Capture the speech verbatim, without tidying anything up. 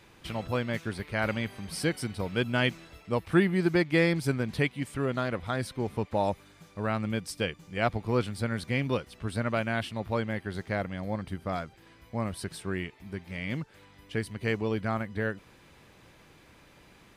National Playmakers Academy from six until midnight. They'll preview the big games and then take you through a night of high school football around the Mid-State. The Apple Collision Center's Game Blitz, presented by National Playmakers Academy on one oh two point five, one oh six point three The Game. Chase McCabe, Willie Donick, Derek